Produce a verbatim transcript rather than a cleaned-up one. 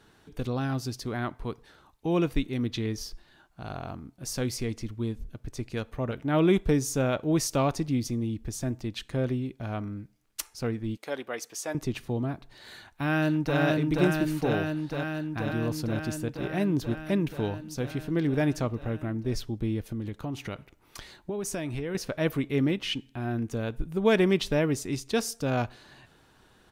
that allows us to output all of the images um, associated with a particular product. Now, Loop is uh, always started using the percentage curly, um, sorry, the curly brace percentage format, and, uh, and it begins and, with for, and, and, and you'll also and, notice that and, it ends with end for. So if you're familiar with any type of program, this will be a familiar construct. What we're saying here is for every image, and uh, the, the word image there is, is just uh,